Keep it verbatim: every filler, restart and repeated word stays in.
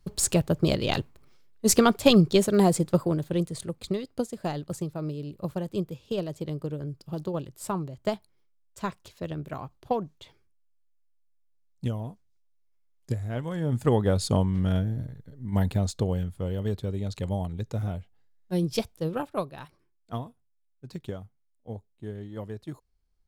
uppskattat mer hjälp. Hur ska man tänka i sådana här situationer för att inte slå knut på sig själv och sin familj och för att inte hela tiden gå runt och ha dåligt samvete? Tack för en bra podd. Ja, det här var ju en fråga som man kan stå inför. Jag vet ju att det är ganska vanligt det här. Det var en jättebra fråga. Ja, det tycker jag. Och jag vet ju